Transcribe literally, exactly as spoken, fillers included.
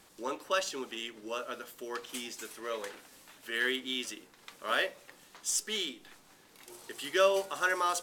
One question would be, what are the four keys to throwing? Very easy, all right? Speed. If you go one hundred miles